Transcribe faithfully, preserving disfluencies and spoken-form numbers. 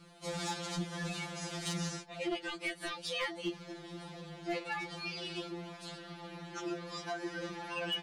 Gonna go get some candy.